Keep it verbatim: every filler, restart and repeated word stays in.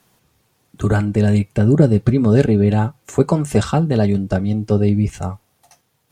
Durante la dictadura de Primo de Rivera fue concejal del Ayuntamiento de Ibiza.